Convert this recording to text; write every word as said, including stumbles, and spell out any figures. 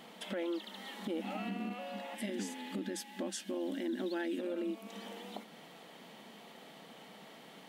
bring it as good as possible and away early.